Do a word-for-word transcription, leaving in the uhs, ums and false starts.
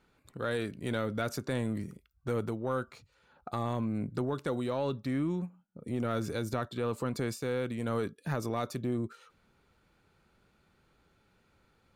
right? You know, that's the thing. The the work, um, the work that we all do, you know, as as Doctor De La Fuente said, you know, it has a lot to do